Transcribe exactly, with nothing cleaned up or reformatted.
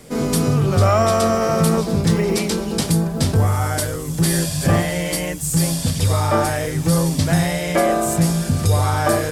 Love me while we're dancing, try romancing while